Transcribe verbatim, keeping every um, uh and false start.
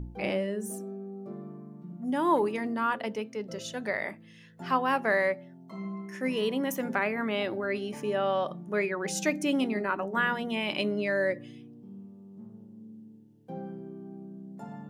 is no, you're not addicted to sugar. However, creating this environment where you feel, where you're restricting and you're not allowing it and you're